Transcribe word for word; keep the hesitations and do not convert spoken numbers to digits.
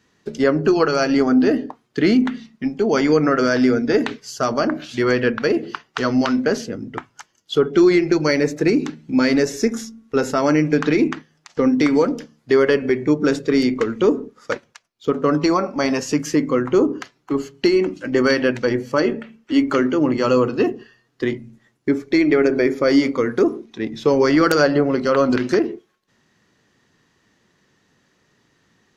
m two ஓட value வந்து three into y one ஓட வேல்யூ வந்து seven divided by m one plus m two. So two into minus three minus six plus seven into three twenty-one divided by two plus three equal to five. So twenty-one minus six equal to fifteen divided by five equal to உங்களுக்கு எவ்வளவு வருது three. fifteen divided by five equal to three. So y ஓட value உங்களுக்கு எவ்வளவு வந்திருக்கு